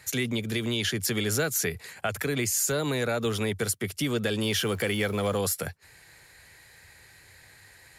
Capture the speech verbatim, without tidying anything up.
наследник древнейшей цивилизации, открылись самые радужные перспективы дальнейшего карьерного роста.